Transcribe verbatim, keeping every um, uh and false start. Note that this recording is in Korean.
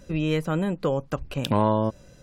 위해서는 또 어떻게? 아.